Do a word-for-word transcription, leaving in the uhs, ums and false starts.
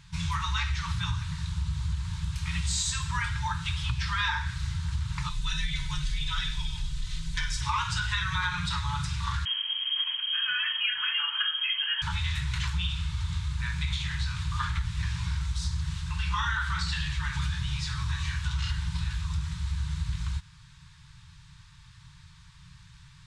or electrophilic. And it's super important to keep track of whether your one thirty-nine hole has lots of heteroatoms or lots of parts. And in between that mixtures of carbon and heteroatoms. It'll be harder for us to determine whether these are electrophilic or nucleophilic.